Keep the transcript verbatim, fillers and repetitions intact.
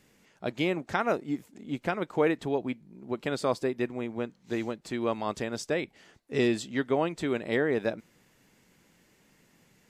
Again, kind of you, you kind of equate it to what we what Kennesaw State did when we went they went to uh, Montana State. Is you're going to an area that